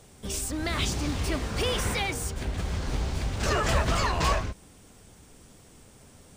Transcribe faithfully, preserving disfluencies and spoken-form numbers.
He smashed into pieces!